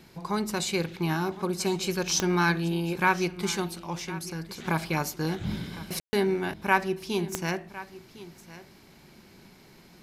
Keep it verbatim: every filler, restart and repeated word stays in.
Końca sierpnia policjanci zatrzymali prawie tysiąc osiemset praw jazdy, w tym prawie pięćset